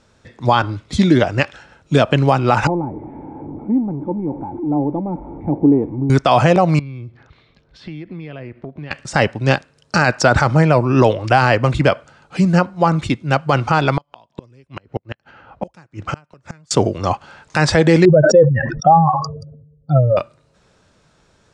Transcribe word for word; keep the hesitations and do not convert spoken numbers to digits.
วันที่เหลือเนี่ยเหลือเป็นวันละเท่าไหร่เฮ้ยมันก็มีโอกาสเราต้องมาแคลคูลเลตมือต่อให้เรามีชีทมีอะไรปุ๊บเนี่ยใส่ปุ๊บเนี่ยอาจจะทำให้เราหลงได้บางทีแบบเฮ้ยนับวันผิดนับวันพลาดแล้วมาออกตัวเลขใหม่พวกเนี้ยโอกาสผิดพลาดค่อนข้างสูงเนาะการใช้ daily budget เนี่ยก็เอ่อ